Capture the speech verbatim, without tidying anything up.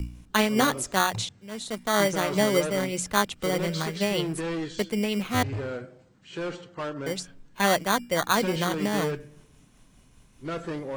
I am not Scotch. No, so far as I know is there any Scotch blood in my veins. But the name Hatters, how it got there, I do not know. Nothing